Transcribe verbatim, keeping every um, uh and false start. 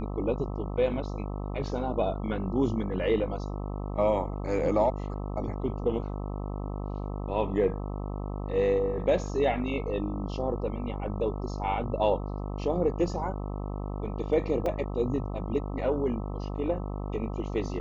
الكليات الطبيه مثلا حاسس ان انا هبقى منبوذ من العيله مثلا. اه العمر انا كنت اه بجد. آه بس يعني الشهر تمانية عدى والتسعة عدى. اه شهر تسعة كنت فاكر بقى ابتدت قابلتني اول مشكله كانت في الفيزياء.